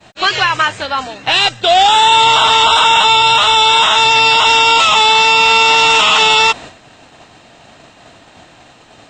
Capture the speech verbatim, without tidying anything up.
Quanto é a maçã do amor? É dois!